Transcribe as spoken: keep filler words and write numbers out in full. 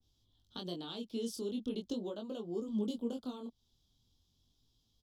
அந்த நாய்க்கு சொறி பிடித்து உடம்புல ஒரு முடி கூட காணும்.